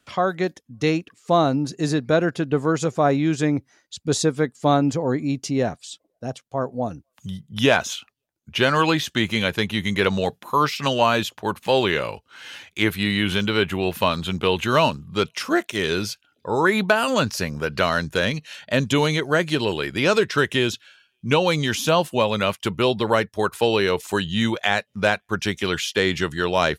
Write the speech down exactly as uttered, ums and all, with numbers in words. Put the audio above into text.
target date funds, is it better to diversify using specific funds or E T Fs? That's part one. Yes. Generally speaking, I think you can get a more personalized portfolio if you use individual funds and build your own. The trick is rebalancing the darn thing and doing it regularly. The other trick is knowing yourself well enough to build the right portfolio for you at that particular stage of your life